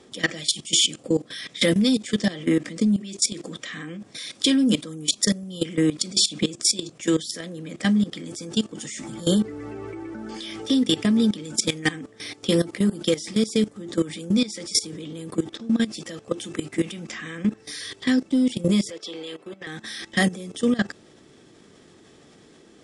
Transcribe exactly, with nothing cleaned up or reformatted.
加大是只是过人类出大率平等你别自己过堂记录你都女真你率真的是别自己就三你们他们给了真的过做属于天地他们给了真人天了票给是来自过多人类设计是为连过托马记得过做被决定堂他对人类设计连过呢他连做了